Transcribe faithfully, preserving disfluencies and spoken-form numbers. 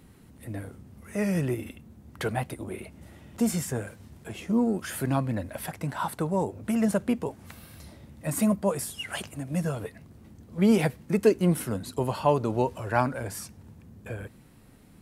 in a really dramatic way. This is a, a huge phenomenon affecting half the world, billions of people. And Singapore is right in the middle of it. We have little influence over how the world around us uh,